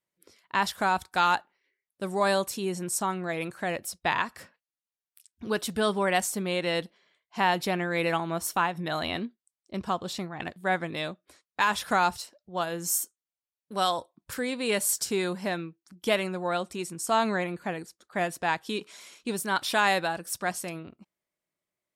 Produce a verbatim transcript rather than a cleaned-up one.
Ashcroft got the royalties and songwriting credits back, which Billboard estimated had generated almost five million dollars in publishing re- revenue. Ashcroft was, well, previous to him getting the royalties and songwriting credits credits back, he, he was not shy about expressing